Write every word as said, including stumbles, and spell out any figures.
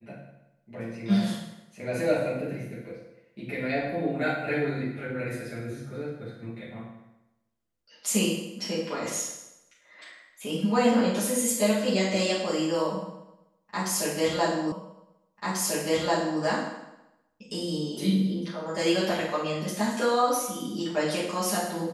por encima. Se me hace bastante triste, pues. Y que no haya como una regul- regularización de esas cosas, pues como que no. sí. Bueno, entonces espero que ya te haya podido absolver la duda, absolver la duda. Y, Sí, y como te digo, te recomiendo estas dos y, y cualquier cosa tú